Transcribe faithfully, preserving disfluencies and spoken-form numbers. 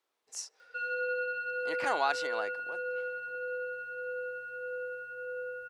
It's, you're kind of watching, you're like, what?